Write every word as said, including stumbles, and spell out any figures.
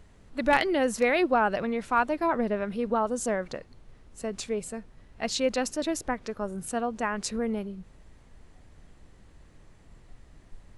"The Breton knows very well that when your father got rid of him he well deserved it," said Teresa, as she adjusted her spectacles and settled down to her knitting.